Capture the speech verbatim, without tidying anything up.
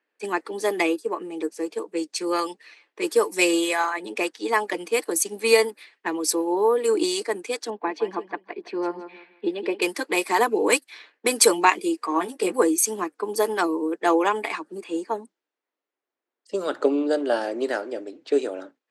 sinh hoạt công dân đấy thì bọn mình được giới thiệu về trường, giới thiệu về uh, những cái kỹ năng cần thiết của sinh viên và một số lưu ý cần thiết trong quá trình học tập tại trường. Thì những cái kiến thức đấy khá là bổ ích. Bên trường bạn thì có những cái buổi sinh hoạt công dân ở đầu năm đại học như thế không? Sinh hoạt công dân là như nào nhỉ? Mình chưa hiểu lắm.